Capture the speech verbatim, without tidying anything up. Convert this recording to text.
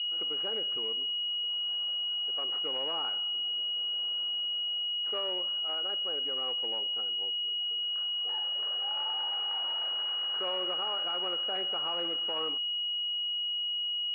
to present it to him if I'm still alive. So, uh, and I plan to be around for a long time, hopefully. So, so, so. so the, I want to thank the Hollywood Forum